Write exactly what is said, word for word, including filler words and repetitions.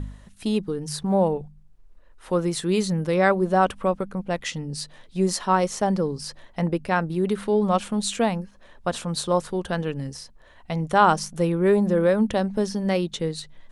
feeble and small. For this reason they are without proper complexions, use high sandals, and become beautiful not from strength, but from slothful tenderness, and thus they ruin their own tempers and natures,